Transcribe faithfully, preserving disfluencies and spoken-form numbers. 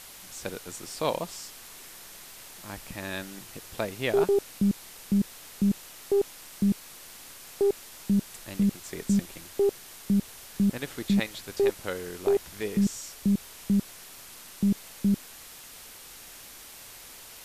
set it as the source, I can hit play here, and you can see it syncing. And if we change the tempo like this,